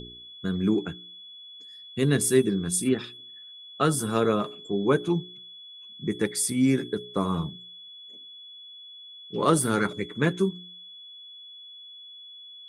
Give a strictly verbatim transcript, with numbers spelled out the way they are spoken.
مملوءة. هنا السيد المسيح أظهر قوته بتكسير الطعام، وأظهر حكمته